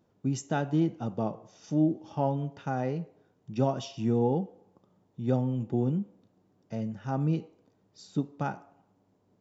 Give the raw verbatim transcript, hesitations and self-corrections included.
we studied about Foo Hong Tatt, George Yeo Yong Boon and Hamid Supaat